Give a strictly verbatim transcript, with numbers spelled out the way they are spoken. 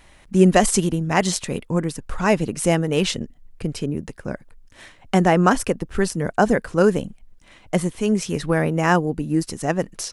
"The investigating magistrate orders a private examination," continued the clerk, "and I must get the prisoner other clothing, as the things he is wearing now will be used as evidence."